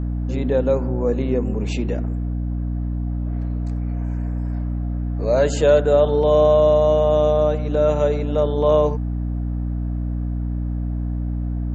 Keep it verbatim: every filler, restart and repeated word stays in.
تجد له وليا مرشدا وأشهد أن لا إله إلا الله